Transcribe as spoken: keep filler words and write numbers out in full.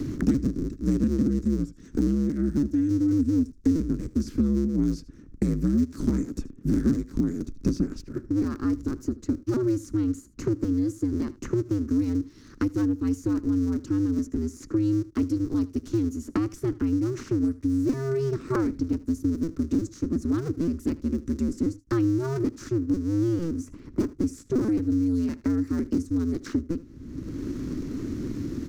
They didn't do anything with our band. This film was a very quiet, very quiet disaster. Yeah, I thought so too. Hilary Swank's toothiness and that toothy grin. I thought if I saw it one more time, I was going to scream. I didn't like the Kansas accent. I know she worked very hard to get this movie produced. She was one of the executive producers. I know that she believes that the story of Amelia Earhart is one that should be